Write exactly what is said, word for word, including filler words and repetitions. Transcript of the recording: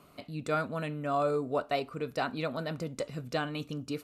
You don't want to know what they could have done. You don't want them to d- have done anything different